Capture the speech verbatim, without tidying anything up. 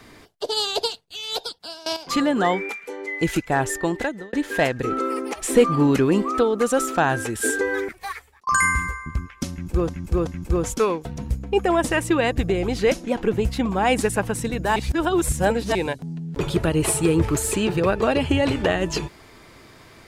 Tilenol. Eficaz contra dor e febre. Seguro em todas as fases. Go, go, gostou? Então acesse o app B M G e aproveite mais essa facilidade do Raul Santos de China. O que parecia impossível agora é realidade.